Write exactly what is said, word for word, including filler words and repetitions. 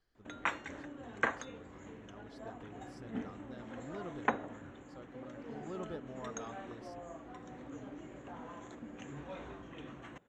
I wish that they would sit on them a little bit more, so I can learn a little bit more about this.